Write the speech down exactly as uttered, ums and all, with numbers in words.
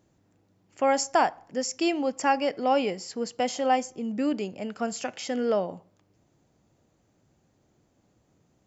for a start the scheme will target lawyers who specialise in building and construction law